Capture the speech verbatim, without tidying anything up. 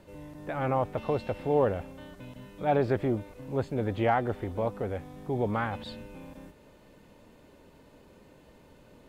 down off the coast of Florida. That is if you listen to the geography book or the Google Maps.